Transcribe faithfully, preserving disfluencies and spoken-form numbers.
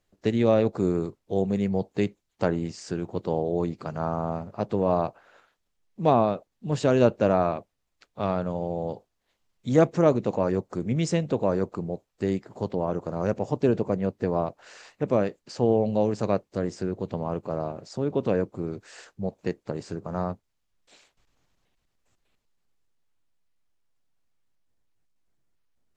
バッテリーはよく多めに持って行ったりすること多いかな。あとは、まあ、もしあれだったら、あの、イヤープラグとかはよく、耳栓とかはよく持っていくことはあるかな。やっぱホテルとかによっては、やっぱり騒音がうるさかったりすることもあるから、そういうことはよく持ってったりするかな。